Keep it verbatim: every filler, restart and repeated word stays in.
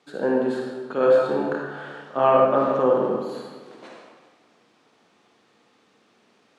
and disgusting are antonyms.